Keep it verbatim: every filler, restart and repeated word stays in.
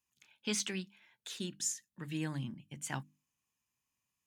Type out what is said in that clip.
History keeps revealing itself.